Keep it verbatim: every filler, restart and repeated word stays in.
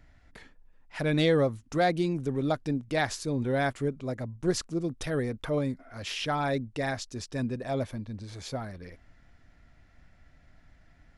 had an air of dragging the reluctant gas cylinder after it like a brisk little terrier towing a shy, gas-distended elephant into society.